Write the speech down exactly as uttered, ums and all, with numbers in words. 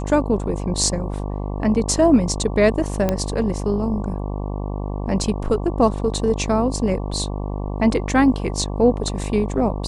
struggled with himself and determined to bear the thirst a little longer. And he put the bottle to the child's lips, and it drank it all but a few drops.